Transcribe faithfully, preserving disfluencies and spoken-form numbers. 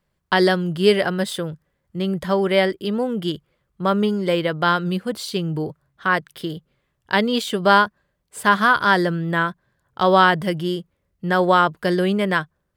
ꯑꯥꯂꯝꯒꯤꯔ ꯑꯃꯁꯨꯡ ꯅꯤꯡꯊꯧꯔꯦꯜ ꯏꯃꯨꯡꯒꯤ ꯃꯃꯤꯡ ꯂꯩꯔꯕ ꯃꯤꯍꯨꯠꯁꯤꯡꯕꯨ ꯍꯥꯠꯈꯤ, ꯑꯅꯤꯁꯨꯕ ꯁꯥꯍ ꯑꯥꯂꯝꯅ ꯑꯋꯙꯒꯤ ꯅꯋꯥꯕꯒ ꯂꯣꯏꯅꯅ